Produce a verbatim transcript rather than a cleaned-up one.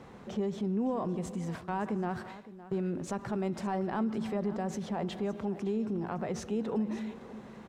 Kirche nur, um jetzt diese Frage nach dem sakramentalen Amt, ich werde da sicher einen Schwerpunkt legen, aber es geht um